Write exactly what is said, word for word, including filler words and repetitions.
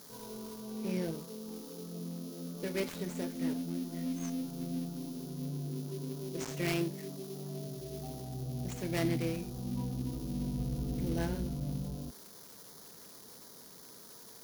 Feel the richness of that oneness, the strength, the serenity, the love.